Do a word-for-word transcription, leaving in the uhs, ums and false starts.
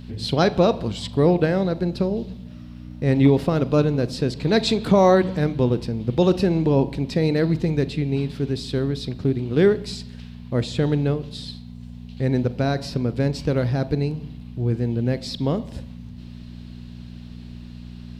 Swipe up or scroll down, I've been told, and you will find a button that says Connection Card and Bulletin. The bulletin will contain everything that you need for this service, including lyrics, our sermon notes, and in the back some events that are happening within the next month.